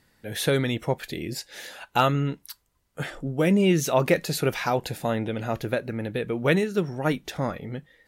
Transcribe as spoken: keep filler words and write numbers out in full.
you know, so many properties. Um, when is, I'll get to sort of how to find them and how to vet them in a bit, but when is the right time